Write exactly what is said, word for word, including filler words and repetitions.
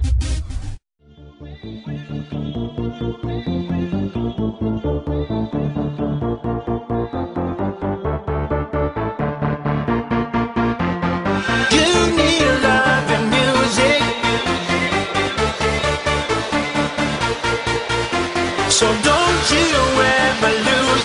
So don't you ever lose